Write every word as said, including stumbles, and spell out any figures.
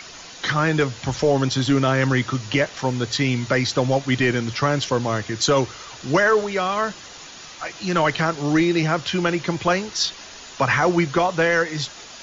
kind of performances Unai Emery could get from the team based on what we did in the transfer market. So where we are, I, you know, I can't really have too many complaints, but how we've got there is